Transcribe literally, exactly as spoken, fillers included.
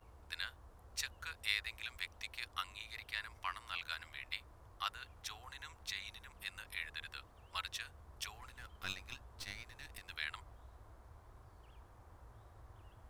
ഇതിന് ചെക്ക് ഏതെങ്കിലും വ്യക്തിക്ക് അംഗീകരിക്കാനും പണം നൽകാനും വേണ്ടി അത് ജോണിനും ജെയിനിനും എന്ന് എഴുതരുത്, മറിച്ച് ജോണിന് അല്ലെങ്കിൽ ജെയിനിന് എന്ന് വേണം.